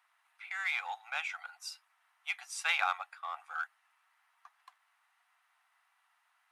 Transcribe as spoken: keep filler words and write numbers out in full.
Imperial measurements. You could say I'm a convert.